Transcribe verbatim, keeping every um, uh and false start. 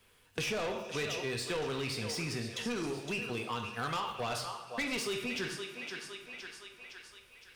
The show, which is still releasing season two weekly on Paramount Plus, previously featured